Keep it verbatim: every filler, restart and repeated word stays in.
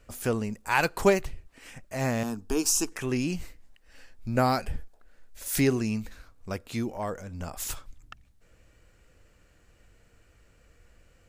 feeling adequate and basically not feeling like you are enough.